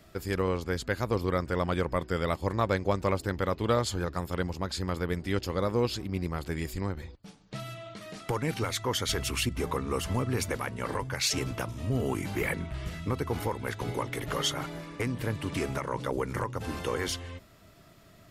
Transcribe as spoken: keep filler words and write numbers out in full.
Cielos despejados durante la mayor parte de la jornada. En cuanto a las temperaturas, hoy alcanzaremos máximas de veintiocho grados y mínimas de diecinueve. Poner las cosas en su sitio con los muebles de Baño Roca sienta muy bien. No te conformes con cualquier cosa. Entra en tu tienda Roca o en roca punto es